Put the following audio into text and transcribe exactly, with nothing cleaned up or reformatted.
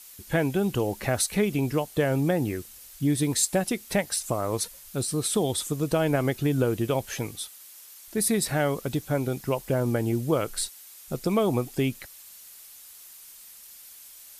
Dependent or cascading drop-down menu, using static text files as the source for the dynamically loaded options. This is how a dependent drop-down menu works. At the moment, the